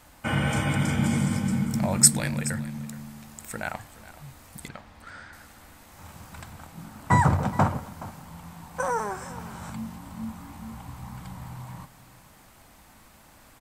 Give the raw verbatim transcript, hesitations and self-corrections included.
I'll explain later. For now, you know.